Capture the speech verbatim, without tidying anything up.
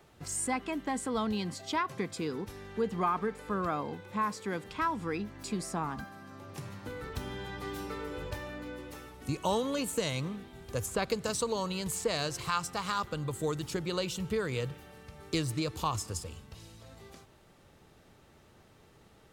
Second Thessalonians chapter two with Robert Furrow, pastor of Calvary, Tucson. The only thing that Second Thessalonians says has to happen before the tribulation period is the apostasy.